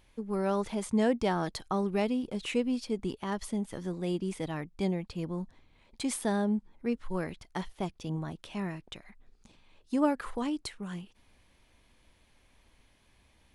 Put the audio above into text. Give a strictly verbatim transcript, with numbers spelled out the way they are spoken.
The world has no doubt already attributed the absence of the ladies at our dinner table to some report affecting my character. You are quite right.